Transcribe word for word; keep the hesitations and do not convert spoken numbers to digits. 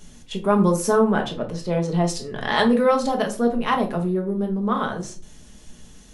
She grumbled so much about the stairs at Heston, and the girls' death that sloping attic over your room and Mamma's.